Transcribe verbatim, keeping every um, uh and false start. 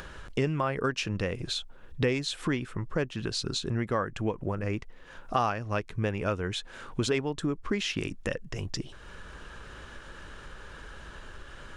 In my urchin days, days free from prejudices in regard to what one ate, I, like many others, was able to appreciate that dainty.